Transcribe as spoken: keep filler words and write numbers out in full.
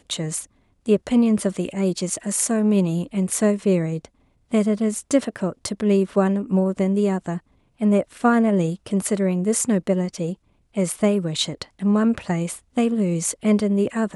The opinions of the ages are so many and so varied that it is difficult to believe one more than the other, and that finally, considering this nobility as they wish it, in one place they lose and in the other